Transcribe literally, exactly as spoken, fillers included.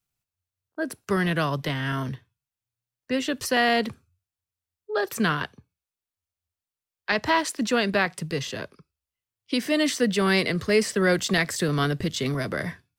Let's burn it all down. Bishop said, let's not. I passed the joint back to Bishop. He finished the joint and placed the roach next to him on the pitching rubber.